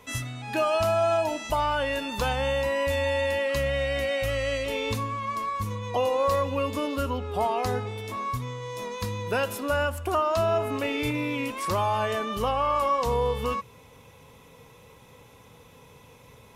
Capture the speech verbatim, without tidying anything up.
go by in vain? Or will the little part that's left of me try and love again?